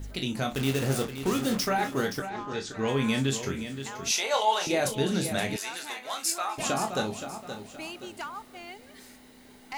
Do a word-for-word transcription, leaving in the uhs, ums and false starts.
marketing company that has a proven track record in this growing industry. Shale Oil and Gas Business Magazine is the one-stop shop that'll